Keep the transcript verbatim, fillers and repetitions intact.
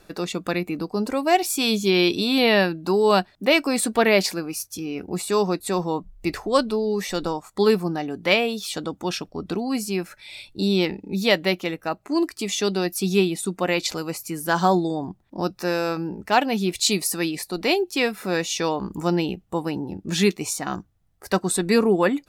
для того, щоб перейти до контроверсій і до деякої суперечливості усього цього підходу щодо впливу на людей, щодо пошуку друзів. І є декілька пунктів щодо цієї суперечливості загалом. От е, Карнегі вчив своїх студентів, що вони повинні вжитися в таку собі роль,